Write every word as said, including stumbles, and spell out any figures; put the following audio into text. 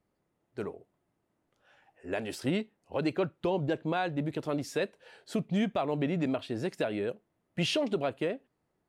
de l'euro. L'industrie redécolle tant bien que mal début quatre-vingt-dix-sept, soutenue par l'embellie des marchés extérieurs, puis change de braquet